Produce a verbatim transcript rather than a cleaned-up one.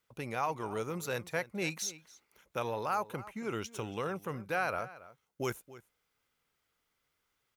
developing algorithms and techniques that allow computers to learn from data with